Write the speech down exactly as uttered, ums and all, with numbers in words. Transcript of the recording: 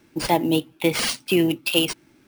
that make this stew taste